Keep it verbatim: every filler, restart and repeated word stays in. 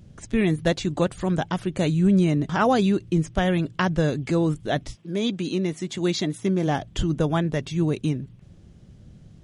experience that you got from the Africa Union, how are you inspiring other girls that may be in a situation similar to the one that you were in?